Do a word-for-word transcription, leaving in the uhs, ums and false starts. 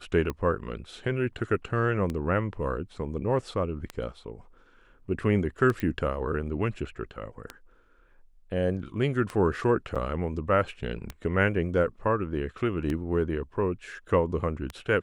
state apartments, Henry took a turn on the ramparts on the north side of the castle, between the Curfew Tower and the Winchester Tower, and lingered for a short time on the bastion, commanding that part of the acclivity where the approach, called the Hundred Steps,